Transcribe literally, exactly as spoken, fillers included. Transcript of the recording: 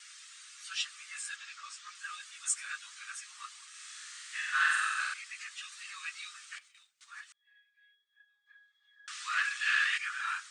السوشيال ميديا الزمالك اصلا دلوقتي ماسكه دكتور غسيل ومنور. يعني كان شفت له فيديو من كام يوم واحد وقال يا جماعه